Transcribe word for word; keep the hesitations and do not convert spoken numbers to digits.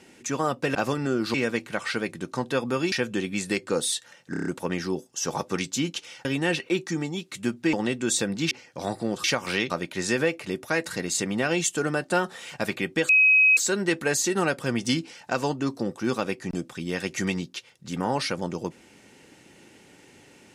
Turin appelle avant une journée avec l'archevêque de Canterbury, chef de l'église d'Écosse. Le premier jour sera politique, pèlerinage écuménique de paix, journée de samedi, rencontre chargée avec les évêques, les prêtres et les séminaristes le matin, avec les personnes déplacées dans l'après-midi, avant de conclure avec une prière écuménique. Dimanche, avant de reprendre